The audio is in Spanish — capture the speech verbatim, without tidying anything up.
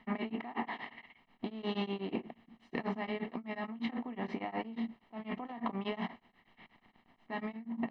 América y, o sea, me da mucha curiosidad ir, también por la comida. También